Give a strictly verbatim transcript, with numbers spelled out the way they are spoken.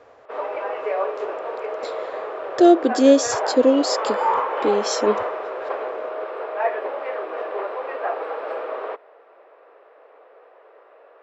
топ десять русских песен